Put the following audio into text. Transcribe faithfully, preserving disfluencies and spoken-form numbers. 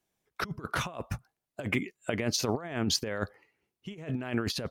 Cooper Kupp against the Rams there, he had nine receptions